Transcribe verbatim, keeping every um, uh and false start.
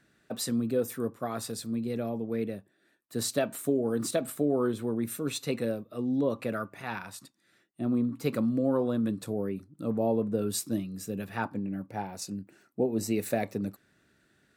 and we go through a process and we get all the way to, to step four. And step four is where we first take a, a look at our past and we take a moral inventory of all of those things that have happened in our past and what was the effect and the